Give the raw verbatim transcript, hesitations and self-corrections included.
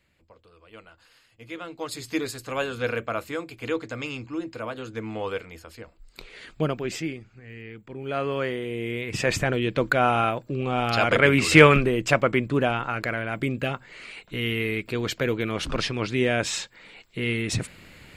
Porto de Baiona. En que van consistir eses traballos de reparación que creo que tamén inclúen traballos de modernización? Bueno, pois sí, eh, por un lado eh, xa este ano lle toca unha revisión de chapa e pintura a Carabela Pinta, eh, que eu espero que nos próximos días eh, se